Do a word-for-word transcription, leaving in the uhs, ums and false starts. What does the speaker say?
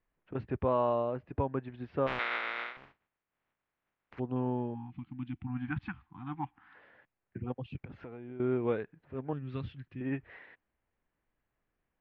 Tu vois, c'était pas, c'était pas en mode ils faisaient ça pour nous, enfin, comment dire, pour nous divertir. Rien à voir. C'est vraiment super sérieux, ouais. Vraiment, ils nous insultaient.